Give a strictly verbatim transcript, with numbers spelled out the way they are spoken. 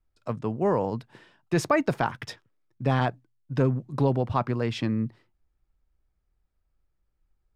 of the world, despite the fact that the global population